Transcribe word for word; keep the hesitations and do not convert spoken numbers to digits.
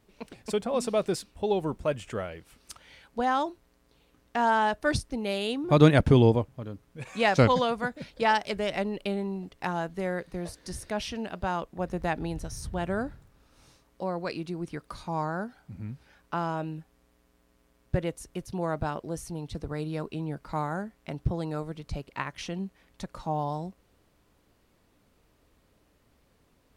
So tell us about this Pullover Pledge Drive. Well, uh, first the name. Hold on, yeah, Pullover. Hold on. Yeah, Pullover. Yeah, and and uh, there there's discussion about whether that means a sweater or what you do with your car. Mm-hmm. Um, but it's it's more about listening to the radio in your car and pulling over to take action, to call.